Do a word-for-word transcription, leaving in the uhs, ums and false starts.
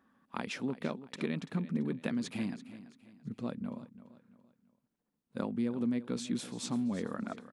"I shall look out to get into company with them as can," replied Noah. "They'll be able to make us useful some way or another."